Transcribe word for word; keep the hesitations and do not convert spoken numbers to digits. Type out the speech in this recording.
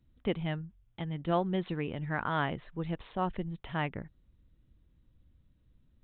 at him, and the dull misery in her eyes would have softened a tiger.